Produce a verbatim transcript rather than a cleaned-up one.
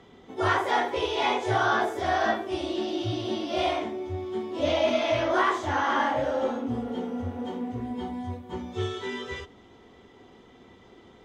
Poate să fie ce-o să fie, eu așa rămân.